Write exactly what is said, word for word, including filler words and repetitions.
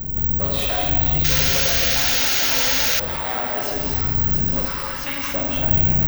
Those shiny shingles, uh, this is this is what sea stuff shines.